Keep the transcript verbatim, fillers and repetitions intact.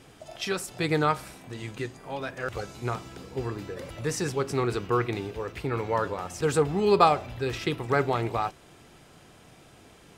just big enough that you get all that air, but not overly big. This is what's known as a Burgundy or a Pinot Noir glass. There's a rule about the shape of red wine glass.